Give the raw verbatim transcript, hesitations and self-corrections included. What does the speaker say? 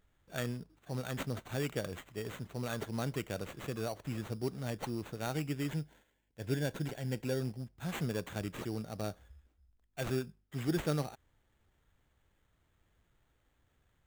ein Formel eins Nostalgiker ist, der ist ein Formel eins Romantiker, das ist ja auch diese Verbundenheit zu Ferrari gewesen, da würde natürlich ein McLaren gut passen mit der Tradition, aber also du würdest da noch